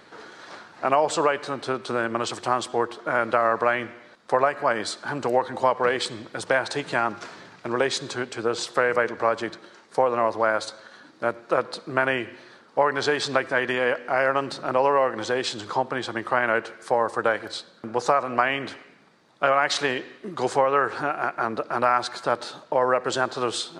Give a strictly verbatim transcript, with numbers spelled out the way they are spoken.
And I also write to, to, to the Minister for Transport, uh, Darragh O'Brien, for likewise him to work in cooperation as best he can in relation to, to this very vital project for the North West, that, that many organisations like the I D A Ireland and other organisations and companies have been crying out for for decades. And with that in mind, I would actually go further and, and ask that our representatives